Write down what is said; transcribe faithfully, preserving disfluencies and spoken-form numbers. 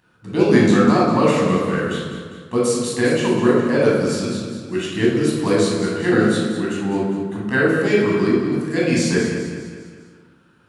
Buildings are not mushroom affairs, but substantial brick edifices which give this place an appearance which will compare favorably with any city.